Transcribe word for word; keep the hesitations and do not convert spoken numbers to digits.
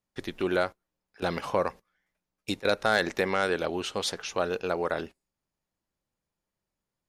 se titula La Mejor y trata el tema del abuso sexual laboral.